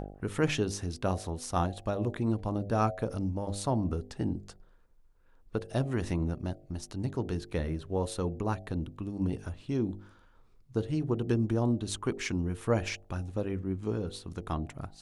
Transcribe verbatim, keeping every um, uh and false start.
refreshes his dazzled sight by looking upon a darker and more sombre tint. But everything that met Mister Nickleby's gaze wore so black and gloomy a hue that he would have been beyond description refreshed by the very reverse of the contrast.